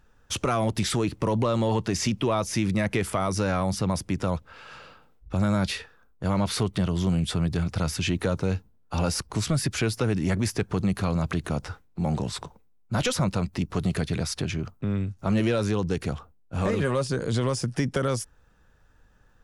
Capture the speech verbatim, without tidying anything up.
správam o tých svojich problémoch, o tej situácii v nejakej fáze a on sa ma spýtal, pane Naď, ja vám absolútne rozumiem, čo mi teraz říkáte, ale skúsme si predstaviť, jak by ste podnikal napríklad v Mongolsku. Na čo sa tam tí podnikatelia sťažujú? Mm. A mne vyrazilo dekel. Hej, že vlastne, že vlastne ty teraz